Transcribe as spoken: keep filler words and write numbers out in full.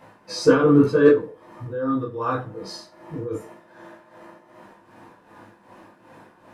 sat on the table there on the blackness with